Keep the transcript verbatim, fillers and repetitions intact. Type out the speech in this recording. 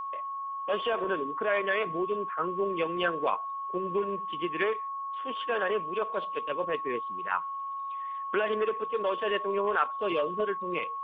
러시아군은 우크라이나의 모든 방공 역량과 공군 기지들을 수시간 안에 무력화시켰다고 발표했습니다. 블라디미르 푸틴 러시아 대통령은 앞서 연설을 통해